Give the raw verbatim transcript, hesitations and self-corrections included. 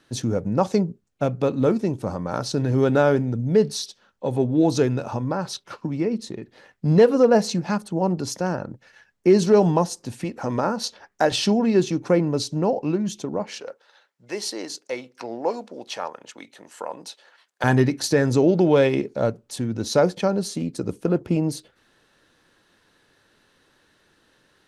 who have nothing uh, but loathing for Hamas and who are now in the midst of a war zone that Hamas created. Nevertheless, you have to understand, Israel must defeat Hamas as surely as Ukraine must not lose to Russia. This is a global challenge we confront, and it extends all the way uh, to the South China Sea, to the Philippines,